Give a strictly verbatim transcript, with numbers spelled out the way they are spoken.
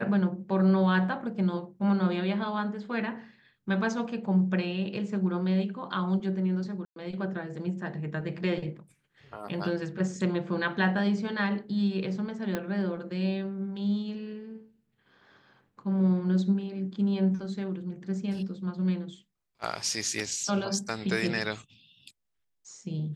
bueno, por novata, porque no, como no había viajado antes fuera, me pasó que compré el seguro médico, aún yo teniendo seguro médico a través de mis tarjetas de crédito. Ajá. Entonces, pues se me fue una plata adicional y eso me salió alrededor de mil, como unos mil quinientos euros, mil trescientos más o menos. Ah, sí, sí, es Solo bastante dinero. tiquetes. Sí.